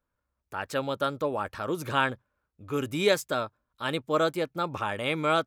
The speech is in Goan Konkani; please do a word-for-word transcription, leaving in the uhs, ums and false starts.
ताच्या मतान तो वाठारूच घाण, गर्दीय आसता आनी परत येतना भाडेंय मेळत